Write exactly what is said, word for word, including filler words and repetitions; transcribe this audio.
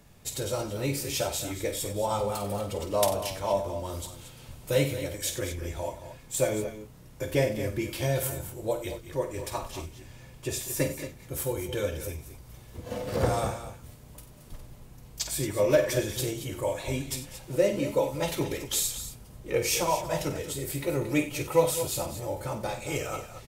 Just underneath the chassis you get some wire wound ones or large carbon ones. They can get extremely hot. So again, you know, be careful what you're, what you're touching. Just think before you do anything. Uh, so you've got electricity, you've got heat, then you've got metal bits. You know, sharp metal bits. If you're going to reach across for something or come back here,